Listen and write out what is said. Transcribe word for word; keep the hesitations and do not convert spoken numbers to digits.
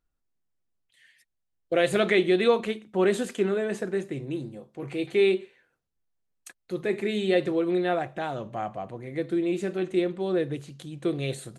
Pero eso es lo que yo digo que por eso es que no debe ser desde niño, porque es que tú te crías y te vuelves un inadaptado, papá, porque es que tú inicias todo el tiempo desde chiquito en eso.